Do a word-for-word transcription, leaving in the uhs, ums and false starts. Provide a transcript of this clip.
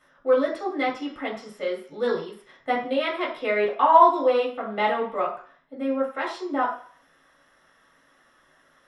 were little netty prentices, lilies, that Nan had carried all the way from Meadow Brook, and they were freshened up